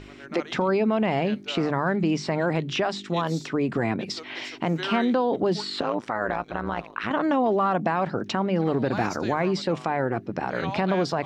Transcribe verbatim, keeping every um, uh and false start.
Victoria Monet, and, uh, she's an R and B singer, had just won three Grammys. And Kendall was so fired up, and I'm like, I don't know a lot about her. Tell me a little bit about her. Why are you so fired up about her? And Kendall was like,